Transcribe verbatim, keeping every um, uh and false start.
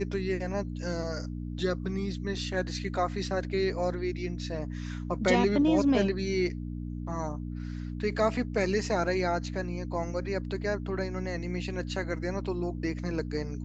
तो ये है ना, जापानीज में शायद इसके काफी सारे और वेरिएंट्स हैं, और पहले भी बहुत पहले भी, हाँ तो ये काफी पहले से आ रहा है, ये आज का नहीं है। कोंगो अब तो क्या थोड़ा इन्होंने एनिमेशन अच्छा कर दिया ना, तो लोग देखने लग गए इनको।